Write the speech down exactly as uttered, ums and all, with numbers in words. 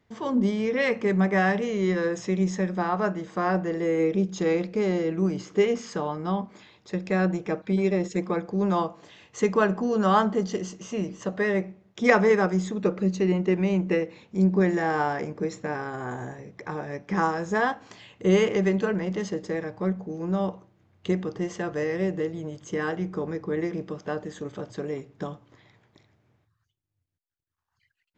approfondire che magari eh, si riservava di fare delle ricerche lui stesso, no? Cercare di capire se qualcuno, se qualcuno antece- sì, sapere chi aveva vissuto precedentemente in quella, in questa eh, casa e eventualmente se c'era qualcuno che potesse avere degli iniziali come quelle riportate sul fazzoletto.